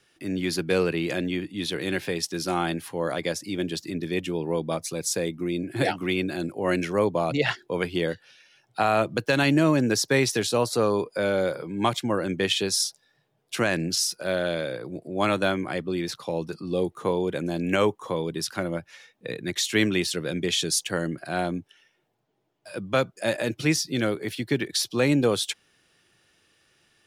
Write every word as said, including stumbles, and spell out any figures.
in usability and u- user interface design for, I guess, even just individual robots, let's say green, yeah. green and orange robot yeah. over here. Uh, but then I know in the space, there's also uh, much more ambitious trends. Uh, one of them, I believe, is called low code, and then no code is kind of a, an extremely sort of ambitious term. Um, but, and please, you know, if you could explain those terms